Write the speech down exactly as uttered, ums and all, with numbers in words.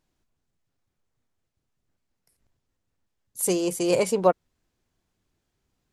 Sí, sí, es importante.